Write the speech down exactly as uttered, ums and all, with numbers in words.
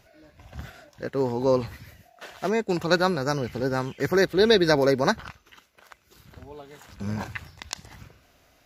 এইটো হৈ গ'ল আমি কোনফালে যাম নাজানো এইফালে যাম এইফালে এইফালে মেবি যাব লাগিব না হ'ব লাগে